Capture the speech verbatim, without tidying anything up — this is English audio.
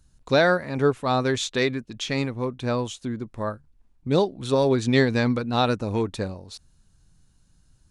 Claire and her father stayed at the chain of hotels through the park. Milt was always near them, but not at the hotels.